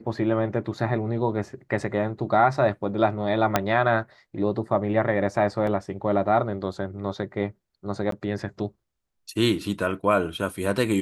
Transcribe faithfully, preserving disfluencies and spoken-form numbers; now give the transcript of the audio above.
posiblemente tú seas el único que se, que se quede en tu casa después de las nueve de la mañana y luego tu familia regresa a eso de las cinco de la tarde, entonces no sé qué, no sé qué pienses tú. Sí, sí, tal cual. O sea, fíjate que